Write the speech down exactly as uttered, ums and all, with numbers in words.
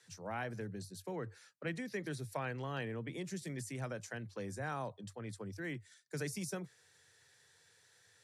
drive their business forward. But I do think there's a fine line. It'll be interesting to see how that trend plays out in twenty twenty-three, because I see some